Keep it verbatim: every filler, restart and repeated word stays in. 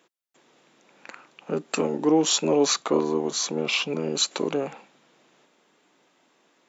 это грустно рассказывать смешные истории